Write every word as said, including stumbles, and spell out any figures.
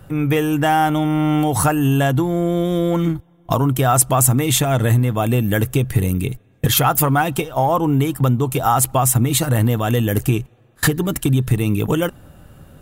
बिल्दानुम मुखल्लदून, और उनके आसपास हमेशा रहने वाले लड़के फिरेंगे। इरशाद फरमाया कि और उन नेक बंदों के आसपास हमेशा रहने वाले लड़के खिदमत के लिए फिरेंगे। वो लड़